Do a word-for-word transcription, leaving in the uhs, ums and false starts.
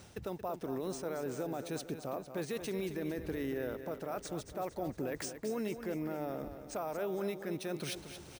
În patru luni să realizăm acest spital, pe zece mii de metri pătrați, un spital complex, unic în țară, unic în centru.